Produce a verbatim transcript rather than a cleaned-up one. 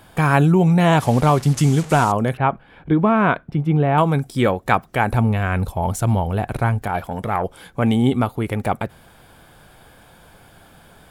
การล่วงหน้าของเราจริงๆหรือเปล่านะครับหรือว่าจริงๆแล้วมันเกี่ยวกับการทำงานของสมองและร่างกายของเราวันนี้มาคุยกันกับ